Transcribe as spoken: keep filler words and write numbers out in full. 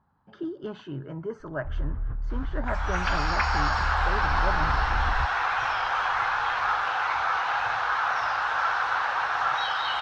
The key issue in this election seems to have been electing a state of government.